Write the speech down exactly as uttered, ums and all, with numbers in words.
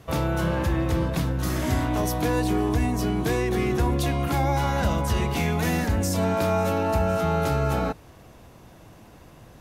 I'll spread your wings and baby, don't you cry. I'll take you inside.